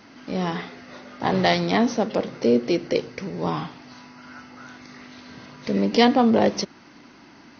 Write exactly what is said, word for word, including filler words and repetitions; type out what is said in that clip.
Ya, tandanya seperti titik dua. Demikian pembelajaran.